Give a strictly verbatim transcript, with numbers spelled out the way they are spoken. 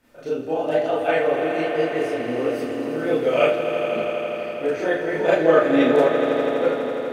To the point they told Pharaoh, we can't do this anymore. This is real good. Your trickery wasn't working anymore.